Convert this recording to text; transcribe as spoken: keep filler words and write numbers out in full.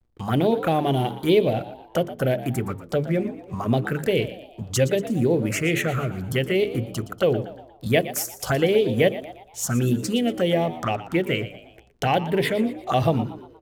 मनोकामना एव तत्र इति वक्तव्यं मम कृते जगति यो विशेषः विद्यते इत्युक्तौ यत् स्थले यत् समीचीनतया प्राप्यते तादृशम् अहं